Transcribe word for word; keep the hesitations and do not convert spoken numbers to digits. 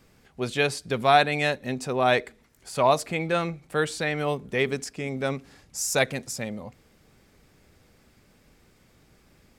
was just dividing it into like Saul's kingdom, First Samuel, David's kingdom, Second Samuel.